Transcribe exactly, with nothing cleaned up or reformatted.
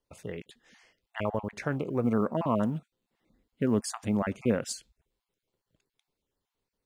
F eight. Now when we turn the limiter on, it looks something like this.